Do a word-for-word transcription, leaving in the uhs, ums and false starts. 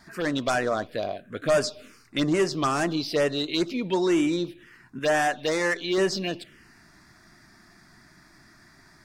for anybody like that, because in his mind, he said, if you believe that there is an